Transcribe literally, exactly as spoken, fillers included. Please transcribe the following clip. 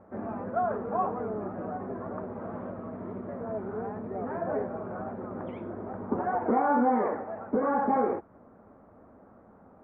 Down there,